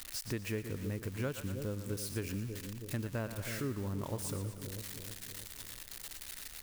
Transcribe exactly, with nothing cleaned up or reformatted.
Did Jacob make a judgment of this vision, and that a shrewd one also?